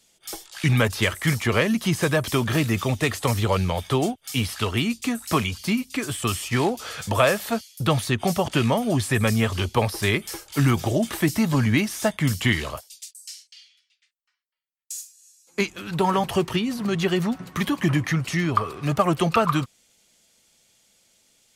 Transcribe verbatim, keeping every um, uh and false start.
Une matière culturelle qui s'adapte au gré des contextes environnementaux, historiques, politiques, sociaux, bref, dans ses comportements ou ses manières de penser, le groupe fait évoluer sa culture. Et dans l'entreprise, me direz-vous, plutôt que de culture, ne parle-t-on pas de